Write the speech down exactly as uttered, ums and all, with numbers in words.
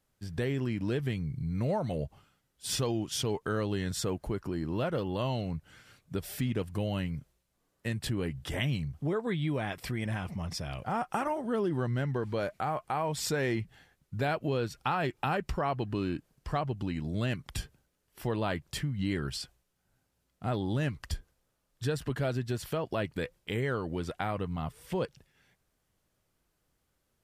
daily living normal so so early and so quickly, let alone the feat of going into a game. Where were you at three and a half months out? I, I don't really remember, but I'll, I'll say that was I I probably probably limped for like two years. I limped just because it just felt like the air was out of my foot.